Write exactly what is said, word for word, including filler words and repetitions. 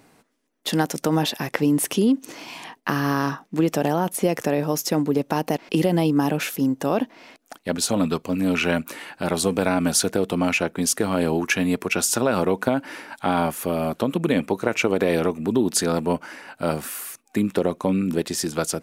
Čo na to Tomáš Akvinský. A bude to relácia, ktorej hosťom bude páter Irenej Maroš-Fintor. Ja by som len doplnil, že rozoberáme svätého Tomáša Akvinského a jeho učenie počas celého roka a v tomto budeme pokračovať aj rok budúci, lebo v týmto rokom dvetisícdvadsaťtri